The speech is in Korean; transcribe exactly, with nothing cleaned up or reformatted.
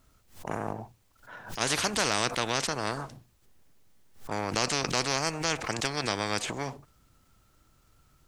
어, 아직 한 달 남았다고 하잖아. 어, 나도, 나도 한 달 반 정도 남아가지고,